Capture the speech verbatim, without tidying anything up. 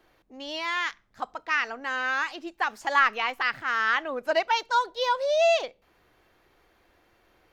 เนี่ยเขาประกาศแล้วนะไอที่จับฉลากย้ายสาขาหนูจะได้ไปโตเกียวพี่